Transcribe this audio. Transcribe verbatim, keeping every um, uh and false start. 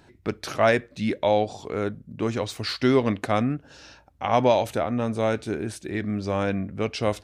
betreibt, die auch äh, durchaus verstören kann. Aber auf der anderen Seite ist eben sein Wirtschafts-